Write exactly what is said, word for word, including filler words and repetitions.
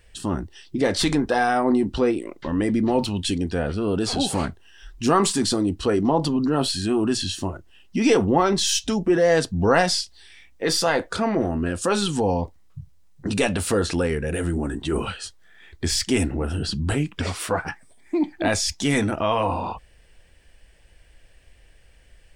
It's fun. You got chicken thigh on your plate, or maybe multiple chicken thighs. Oh, this is Oof. fun. Drumsticks on your plate, multiple drumsticks. Oh, this is fun. You get one stupid ass breast. It's like, come on, man. First of all, you got the first layer that everyone enjoys. The skin, whether it's baked or fried. That skin, oh.